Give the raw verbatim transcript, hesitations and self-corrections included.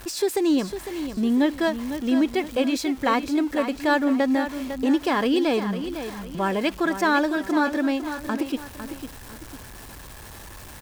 വിശ്വസനീയം. നിങ്ങൾക്ക് limited edition platinum credit card ഉണ്ടെന്ന് എനിക്ക് അറിയില്ലായിരുന്നു. വളരെ കുറച്ച് ആളുകൾക്ക് മാത്രമേ അത് കിട്ടൂ.